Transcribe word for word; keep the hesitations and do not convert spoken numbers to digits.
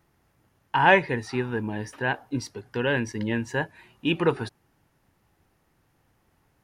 Ha ejercido de maestra, inspectora de enseñanza y profesora.